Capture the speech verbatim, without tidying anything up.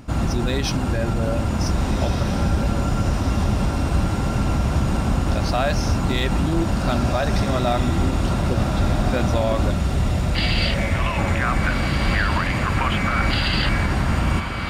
Isolation wäre offen. Das heißt, die A P U kann beide Klimaanlagen gut versorgen.